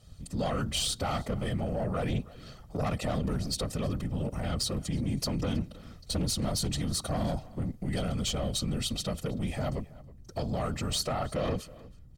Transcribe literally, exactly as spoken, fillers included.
large stock of ammo already, a lot of calibers and stuff that other people don't have. So if you need something, send us a message, give us a call. We, we got it on the shelves, and there's some stuff that we have a, a larger stock of